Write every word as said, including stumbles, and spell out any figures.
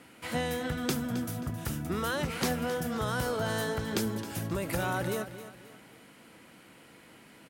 My heaven, my land, my guardian.